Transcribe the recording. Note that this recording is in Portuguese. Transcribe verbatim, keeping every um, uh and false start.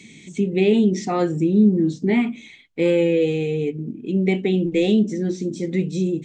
se veem sozinhos, né? É, independentes no sentido de